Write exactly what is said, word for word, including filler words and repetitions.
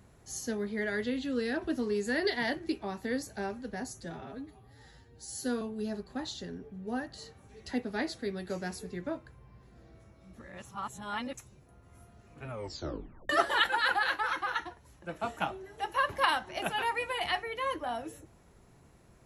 So we're here at R J Julia with Eliza and Ed, the authors of The Best Dog. So we have a question. What type of ice cream would go best with your book? Oh. So. The pup cup. The pup cup. It's what everybody, every dog loves.